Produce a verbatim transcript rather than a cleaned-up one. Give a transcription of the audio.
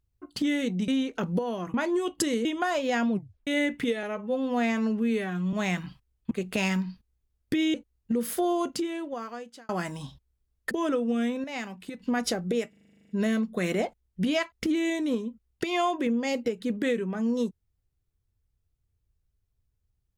tye idye aboro ma nyuti pii ma yamo tye pyera abongwen wiye angwen keken pii lufu tye woko i cawani bolo wangi neno kit ma cabit nen kwede byek tye ni piny obi medde ki bedo mangic